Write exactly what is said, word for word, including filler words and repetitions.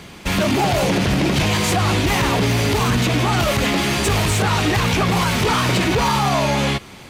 The more, you can't stop now. Rock and roll, don't stop now. Come on, rock and roll.